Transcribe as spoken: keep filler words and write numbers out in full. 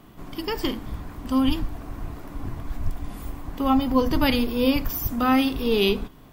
ঠিক আছে, ধরি। তো আমি বলতে পারি এক্স বাই এ